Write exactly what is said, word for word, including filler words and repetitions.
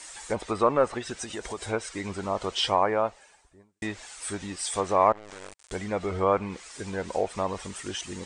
Ganz besonders richtet sich ihr Protest gegen Senator Czaja, den sie für das Versagen der Berliner Behörden in der Aufnahme von Flüchtlingen